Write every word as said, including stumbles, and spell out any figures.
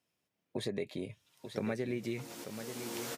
उसे देखिए, उसे तो मजे लीजिए, तो मजे लीजिए।